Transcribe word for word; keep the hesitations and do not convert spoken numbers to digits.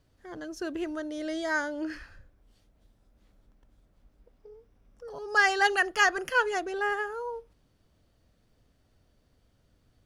หาหนังสือพิมพ์วันนี้หรือยังโอ้ไม่เรื่องนั้นกลายเป็นข่าวใหญ่ไปแล้ว